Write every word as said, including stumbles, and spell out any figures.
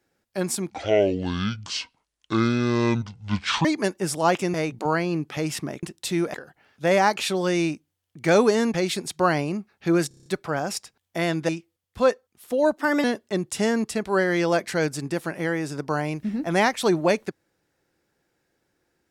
and some colleagues, and the treatment is likened a brain pacemaker to they actually go in patient's brain who is depressed, and they put four permanent and ten temporary electrodes in different areas of the brain, mm-hmm. and they actually wake the